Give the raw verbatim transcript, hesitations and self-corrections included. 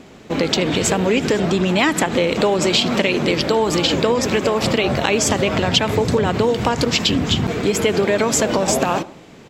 decembrie. S-a murit în dimineața de douăzeci și trei, deci douăzeci și doi spre douăzeci și trei, că aici s-a declanșat focul la două patruzeci și cinci. Este dureros să constat